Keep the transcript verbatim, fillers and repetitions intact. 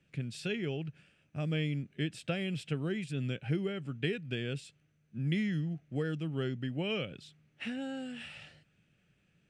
concealed, I mean, it stands to reason that whoever did this knew where the ruby was.